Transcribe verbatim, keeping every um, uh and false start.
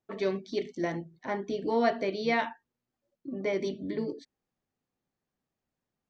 John Kirtland, antiguo batería de Deep Blue.